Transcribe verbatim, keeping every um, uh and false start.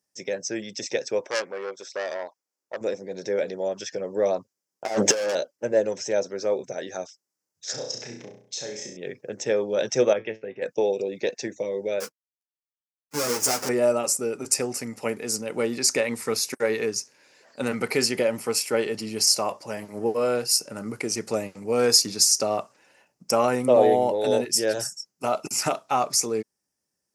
again. So you just get to a point where you're just like, oh, I'm not even going to do it anymore. I'm just going to run. And uh, and then obviously as a result of that, you have lots of people chasing you until uh, until I guess they get bored or you get too far away. Well, exactly. Yeah, that's the, the tilting point, isn't it? Where you're just getting frustrated. And then because you're getting frustrated, you just start playing worse. And then because you're playing worse, you just start dying, dying more. more. And then it's yeah. just that, that absolute